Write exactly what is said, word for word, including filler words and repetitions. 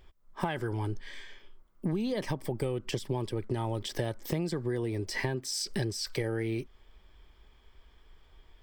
Hi, everyone. We at Helpful Goat just want to acknowledge that things are really intense and scary